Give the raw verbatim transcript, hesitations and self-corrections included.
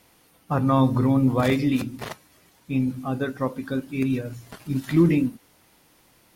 are now grown widely in other tropical areas, including